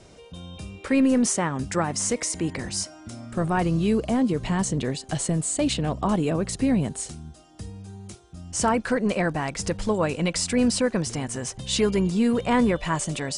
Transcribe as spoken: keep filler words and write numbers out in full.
Premium sound drives six speakers, providing you and your passengers a sensational audio experience. Side curtain airbags deploy in extreme circumstances, shielding you and your passengers